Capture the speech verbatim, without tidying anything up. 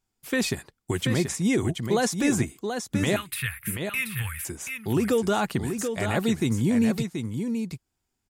efficient, which efficient, makes you which makes less, you busy. less busy. Mail checks, mail invoices, invoices, legal documents, legal and documents, everything you and need everything you need to